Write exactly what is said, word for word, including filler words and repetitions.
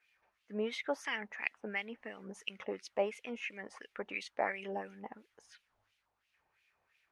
The musical soundtrack for many films includes bass instruments that produce very low notes.